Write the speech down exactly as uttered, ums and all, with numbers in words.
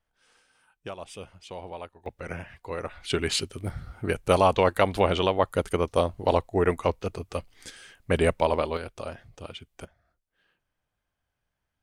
jalassa sohvalla koko perhe, koira sylissä tätä viettää laatuaikaa, mutta voihan se olla vaikka, että katsotaan valokuidun kautta tota mediapalveluja tai, tai sitten